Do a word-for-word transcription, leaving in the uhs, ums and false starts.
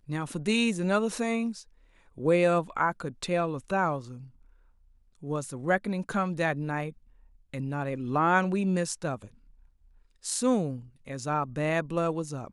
Now for these and other things, whereof I could tell a thousand, was the reckoning come that night, and not a line we missed of it. Soon as our bad blood was up,